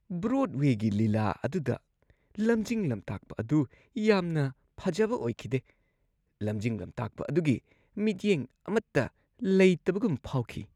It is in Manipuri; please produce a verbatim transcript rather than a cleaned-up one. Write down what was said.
ꯕ꯭ꯔꯣꯗꯋꯦꯒꯤ ꯂꯤꯂꯥ ꯑꯗꯨꯗ ꯂꯝꯖꯤꯡ-ꯂꯝꯇꯥꯛꯄ ꯑꯗꯨ ꯌꯥꯝꯅ ꯐꯖꯕ ꯑꯣꯏꯈꯤꯗꯦ꯫ ꯂꯝꯖꯤꯡ-ꯂꯝꯇꯥꯛꯄ ꯑꯗꯨꯒꯤ ꯃꯤꯠꯌꯦꯡ ꯑꯃꯠꯇ ꯂꯩꯇꯕꯒꯨꯝ ꯐꯥꯎꯈꯤ꯫